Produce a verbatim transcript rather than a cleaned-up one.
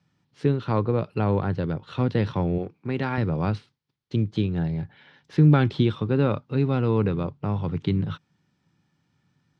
ซึ่งเขาก็แบบเราอาจจะแบบเข้าใจเขาไม่ได้แบบว่าจริงๆอะไรเงี้ยซึ่งบางทีเขาก็จะแบบเอ้ยวาโลเดี๋ยวแบบเราขอไปกิน